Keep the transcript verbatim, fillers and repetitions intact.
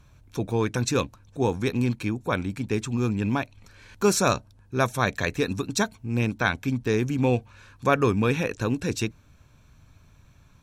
phục hồi tăng trưởng của Viện Nghiên cứu Quản lý Kinh tế Trung ương nhấn mạnh, cơ sở là phải cải thiện vững chắc nền tảng kinh tế vi mô và đổi mới hệ thống thể chế.